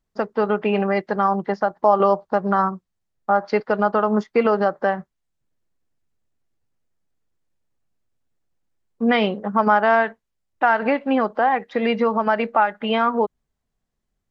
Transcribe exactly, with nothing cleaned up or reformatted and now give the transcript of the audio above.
सकते हो रूटीन में इतना उनके साथ फॉलो अप करना, बातचीत करना थोड़ा मुश्किल हो जाता है। नहीं, हमारा टारगेट नहीं होता एक्चुअली। जो हमारी पार्टियां